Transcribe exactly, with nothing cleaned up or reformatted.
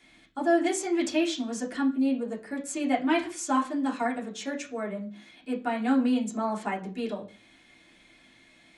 Although this invitation was accompanied with a curtsy that might have softened the heart of a churchwarden, it by no means mollified the beadle.